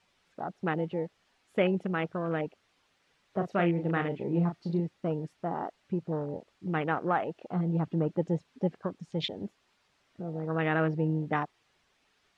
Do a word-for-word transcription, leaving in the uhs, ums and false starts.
ops manager, saying to Michael, like, that's why you're the manager. You have to do things that people might not like, and you have to make the dis- difficult decisions. And I was like, oh my God, I was being that